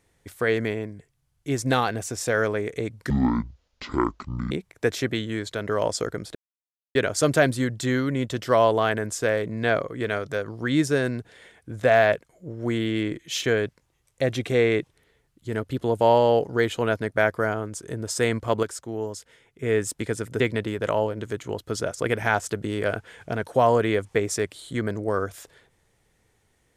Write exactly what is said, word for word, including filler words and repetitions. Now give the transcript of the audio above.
framing is not necessarily a good technique that should be used under all circumstances. You know, sometimes you do need to draw a line and say, no, you know, the reason that we should educate, you know, people of all racial and ethnic backgrounds in the same public schools is because of the dignity that all individuals possess. Like, it has to be a, an equality of basic human worth.